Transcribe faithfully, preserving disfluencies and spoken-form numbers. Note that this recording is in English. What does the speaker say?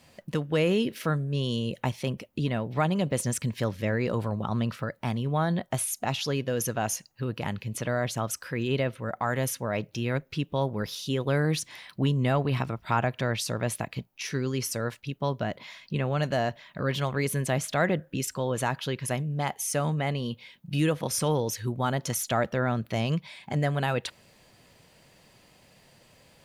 The way for me, I think, you know, running a business can feel very overwhelming for anyone, especially those of us who, again, consider ourselves creative. We're artists, we're idea people, we're healers. We know we have a product or a service that could truly serve people. But, you know, one of the original reasons I started B-School was actually because I met so many beautiful souls who wanted to start their own thing. And then when I would talk